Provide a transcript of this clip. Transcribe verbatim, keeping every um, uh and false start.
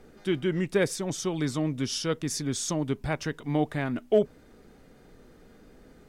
de, de mutation sur les ondes de choc et c'est le son de Patrick Mokan. Oh.